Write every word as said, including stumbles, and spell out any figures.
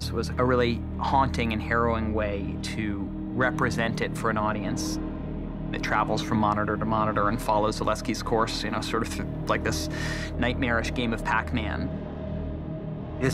This was a really haunting and harrowing way to represent it for an audience. It travels from monitor to monitor and follows Zaleski's course, you know, sort of like this nightmarish game of Pac-Man.